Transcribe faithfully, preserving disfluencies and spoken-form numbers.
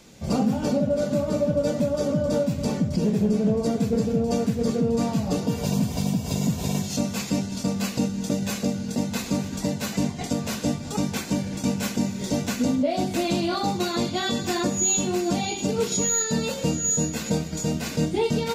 They say, oh my God, I see you way too shine. Take your